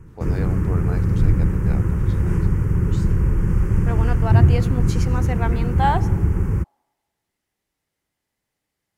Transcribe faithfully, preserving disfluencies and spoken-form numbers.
cuando hay algún problema de estos hay que atender a profesionales. Sí. Pero bueno, tú ahora tienes muchísimas herramientas